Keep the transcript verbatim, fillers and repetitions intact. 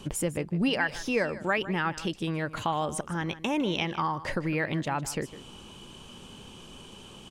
Pacific. We are here right now taking your calls on any and all career and job search